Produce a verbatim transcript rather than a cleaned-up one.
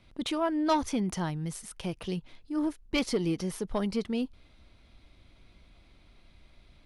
But you are not in time, Missus Keckley. You have bitterly disappointed me.